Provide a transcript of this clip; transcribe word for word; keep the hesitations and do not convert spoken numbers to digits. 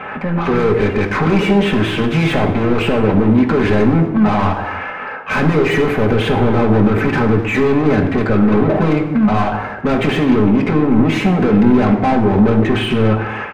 对吗？对对对，菩提心是实际上，比如说我们一个人、嗯、啊，还没有学佛的时候呢，我们非常的眷恋这个轮回、嗯、啊，那就是有一种无形的力量把我们就是